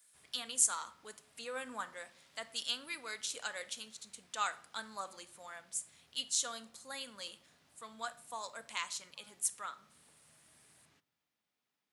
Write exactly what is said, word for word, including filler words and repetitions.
Annie saw, with fear and wonder, that the angry words she uttered changed into dark, unlovely forms, each showing plainly from what fault or passion it had sprung.